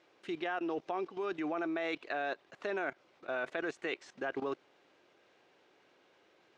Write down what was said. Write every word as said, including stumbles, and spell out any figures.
If you got no punk wood, you want to make uh, thinner uh, feather sticks that will